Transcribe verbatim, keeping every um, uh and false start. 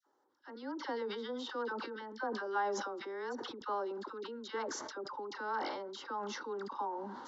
A new television show documented the lives of various people, including Jacques Dakota and Cheong Choong Kong.